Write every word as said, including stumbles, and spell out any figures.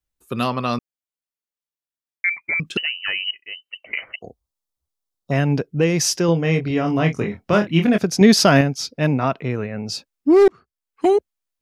phenomenon. And they still may be unlikely. But even if it's new science and not aliens, woo!